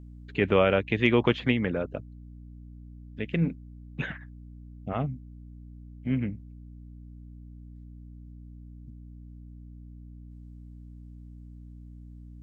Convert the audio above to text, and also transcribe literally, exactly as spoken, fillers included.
उसके द्वारा किसी को कुछ नहीं मिला था, लेकिन हाँ। हम्म हम्म,